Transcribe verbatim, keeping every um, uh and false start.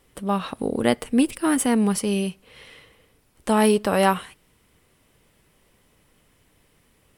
vahvuudet? Mitkä on semmosia taitoja,